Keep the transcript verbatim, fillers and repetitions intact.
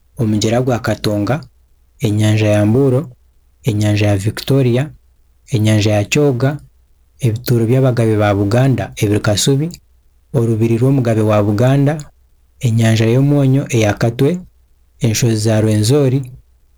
omugyera gwa Katonga, enyanja ya Mburo, enyanja ya Victoria, enyanja ya Kyoga, ebituro by'abagabe ba Buganda ebiri Kasubi, orubiri rw'omugabe wa Buganda, enyanja y'Omwonyo eya Katwe, enshozi za Rwenzori,